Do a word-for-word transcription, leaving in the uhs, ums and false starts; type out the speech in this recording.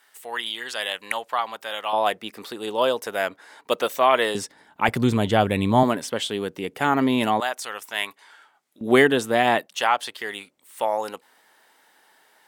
forty years, I'd have no problem with that at all. I'd be completely loyal to them. But the thought is, I could lose my job at any moment, especially with the economy and all that sort of thing. Where does that job security fall into?